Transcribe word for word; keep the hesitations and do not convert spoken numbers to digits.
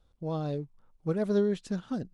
Why, whatever there is to hunt.